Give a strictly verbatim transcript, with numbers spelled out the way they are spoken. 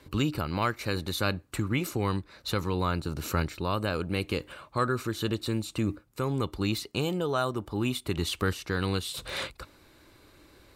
Blique on March has decided to reform several lines of the French law that would make it harder for citizens to film the police and allow the police to disperse journalists.